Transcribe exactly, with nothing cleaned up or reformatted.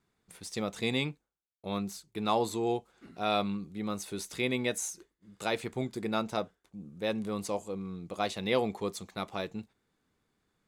fürs Thema Training. Und genauso, ähm, wie man es fürs Training jetzt drei, vier Punkte genannt hat, werden wir uns auch im Bereich Ernährung kurz und knapp halten.